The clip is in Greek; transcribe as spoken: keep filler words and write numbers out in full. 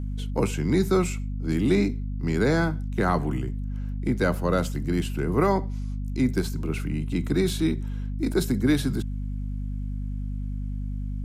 ως συνήθως δειλή, μοιραία και άβουλη. Είτε αφορά στην κρίση του ευρώ, είτε στην προσφυγική κρίση, είτε στην κρίση της